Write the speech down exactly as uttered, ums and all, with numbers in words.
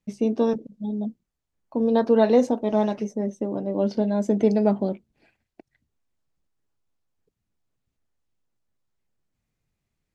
Distinto de peruana. Con mi naturaleza peruana quise decir, bueno, igual suena, se entiende mejor.